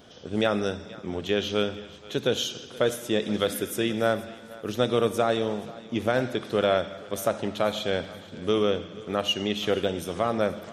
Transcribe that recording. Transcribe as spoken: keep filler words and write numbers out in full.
wymiany młodzieży, czy też kwestie inwestycyjne, różnego rodzaju eventy, które w ostatnim czasie były w naszym mieście organizowane.